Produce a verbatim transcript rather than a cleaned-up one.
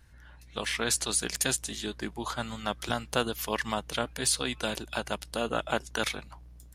Los restos del castillo dibujan una planta de forma trapezoidal adaptada al terreno.